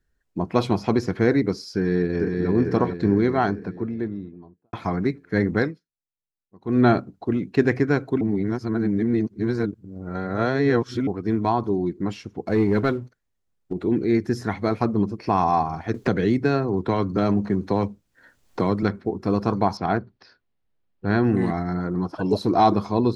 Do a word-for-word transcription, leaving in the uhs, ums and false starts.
ما اطلعش مع اصحابي سفاري، بس آه، لو انت رحت نويبع انت كل المنطقه حواليك فيها جبال. فكنا كل كده كده كل الناس زمان النمني ننزل اي وشيل واخدين بعض ويتمشوا فوق اي جبل، وتقوم ايه تسرح بقى لحد ما تطلع حته بعيده، وتقعد بقى ممكن تقعد تقعد لك فوق ثلاث اربع ساعات. فاهم؟ مم. ولما تخلصوا القعده خالص